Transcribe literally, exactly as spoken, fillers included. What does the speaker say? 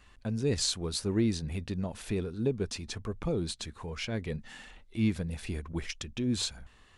And this was the reason he did not feel at liberty to propose to Korchagin, even if he had wished to do so.